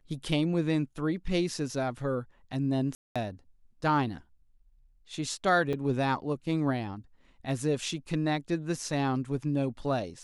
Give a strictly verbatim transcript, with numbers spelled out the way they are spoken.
He came within three paces of her and then said, "Dinah." She started without looking round, as if she connected the sound with no place.